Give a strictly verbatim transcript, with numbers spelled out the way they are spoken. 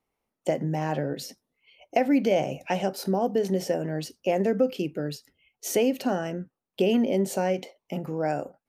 that matters. Every day, I help small business owners and their bookkeepers save time, gain insight, and grow.